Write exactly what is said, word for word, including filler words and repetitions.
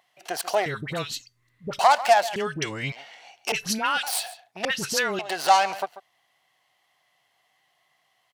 make this clear, because the podcast you're doing, it's not necessarily designed for